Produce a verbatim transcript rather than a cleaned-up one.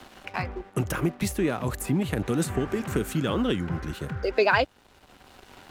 Und damit bist du ja auch ziemlich ein tolles Vorbild für viele andere Jugendliche. Die